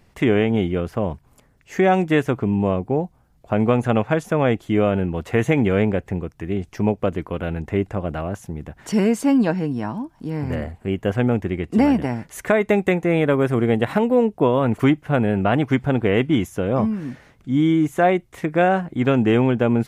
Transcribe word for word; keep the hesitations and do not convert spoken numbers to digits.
여행에 이어서 휴양지에서 근무하고 관광산업 활성화에 기여하는 뭐 재생여행 같은 것들이 주목받을 거라는 데이터가 나왔습니다. 재생여행이요? 예. 네, 이따 설명드리겠지만 네네. 스카이땡땡땡이라고 해서 우리가 이제 항공권 구입하는 많이 구입하는 그 앱이 있어요. 음. 이 사이트가 이런 내용을 담은